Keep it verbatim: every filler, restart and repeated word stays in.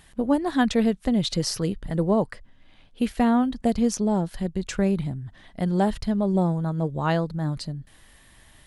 But when the hunter had finished his sleep and awoke, he found that his love had betrayed him and left him alone on the wild mountain.